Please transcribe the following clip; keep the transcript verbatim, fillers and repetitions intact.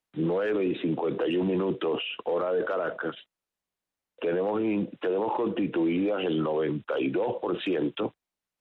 nueve y cincuenta y un minutos, hora de Caracas, tenemos, tenemos constituidas el noventa y dos por ciento